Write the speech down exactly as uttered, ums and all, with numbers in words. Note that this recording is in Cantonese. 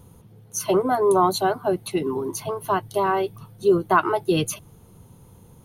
請問我想去屯門青發街要搭乜嘢車